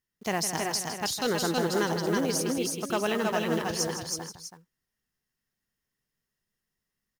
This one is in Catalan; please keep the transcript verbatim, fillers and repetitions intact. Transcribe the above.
Interessats, persones empresonades de municipis o que volen empadronar-se.